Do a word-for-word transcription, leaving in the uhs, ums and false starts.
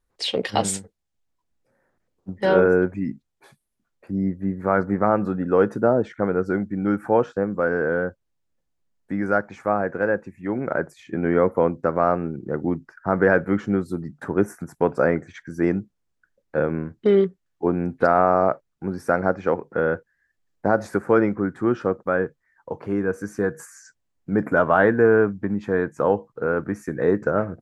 Das ist schon krass. Mhm. Und Ja. äh, wie, wie, wie, war, wie waren so die Leute da? Ich kann mir das irgendwie null vorstellen, weil, äh, wie gesagt, ich war halt relativ jung, als ich in New York war und da waren, ja gut, haben wir halt wirklich nur so die Touristenspots eigentlich gesehen. Ähm, Hm. und da muss ich sagen, hatte ich auch, äh, da hatte ich so voll den Kulturschock, weil, okay, das ist jetzt, mittlerweile bin ich ja jetzt auch äh, ein bisschen älter,